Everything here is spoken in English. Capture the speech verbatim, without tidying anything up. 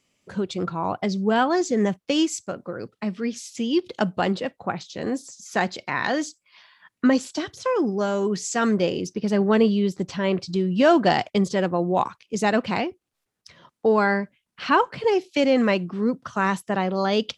coaching call, as well as in the Facebook group, I've received a bunch of questions such as, my steps are low some days because I want to use the time to do yoga instead of a walk. Is that okay? Or how can I fit in my group class that I like